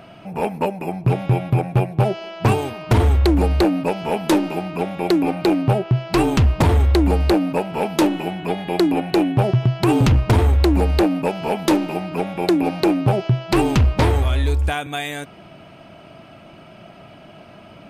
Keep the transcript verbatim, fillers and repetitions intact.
Boom, boom, boom, boom, boom, boom, boom, boom. Boom, boom, boom, boom, boom, boom, boom, boom, boom, boom, boom. Boom, boom, boom, boom, boom, boom, boom, boom, boom, boom, boom. Boom, boom, boom, boom, boom, boom, boom, boom, boom, boom, boom. Olha o tamanho.